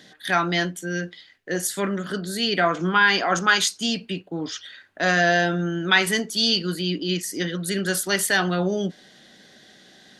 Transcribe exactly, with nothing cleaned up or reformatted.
realmente, se formos reduzir aos mais, aos mais típicos, um, mais antigos, e, e reduzirmos a seleção a um